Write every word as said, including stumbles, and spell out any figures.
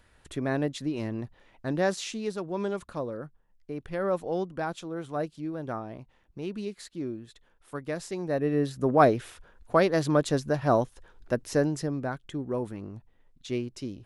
to manage the inn, and as she is a woman of color, a pair of old bachelors like you and I may be excused for guessing that it is the wife, quite as much as the health, that sends him back to roving. J T